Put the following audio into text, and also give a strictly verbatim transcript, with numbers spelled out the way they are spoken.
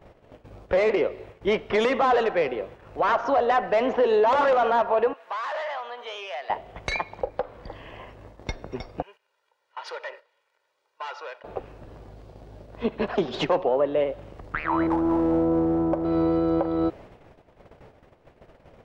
പേടിയോ? ഈ കിളിപാലല് പേടിയോ? വാസു അല്ല ബെൻസ് ലോറി വന്നാൽ പോലും ബാലനെ ഒന്നും ചെയ്യുകയല്ല. അയ്യോ പോവല്ലേ.